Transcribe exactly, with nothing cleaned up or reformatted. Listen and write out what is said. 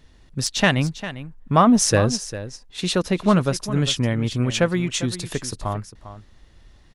Miss Channing, Miss Channing, Mama says, Mama says she shall take she one shall of us to the missionary meeting, whichever you choose to fix upon.